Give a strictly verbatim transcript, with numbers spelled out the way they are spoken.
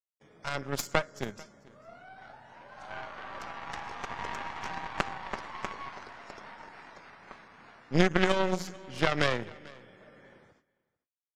and respected. N'oublions jamais.